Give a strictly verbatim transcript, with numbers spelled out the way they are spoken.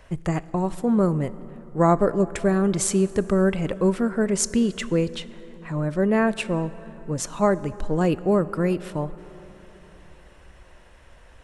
At that awful moment, Robert looked round to see if the bird had overheard a speech which, however natural, was hardly polite or grateful.